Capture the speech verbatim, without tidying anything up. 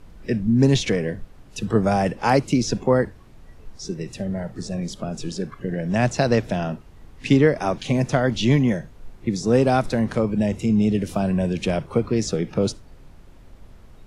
administrator to provide I T support. So they turned our presenting sponsor, ZipRecruiter, and that's how they found Peter Alcantar Junior He was laid off during COVID nineteen, needed to find another job quickly, so he posted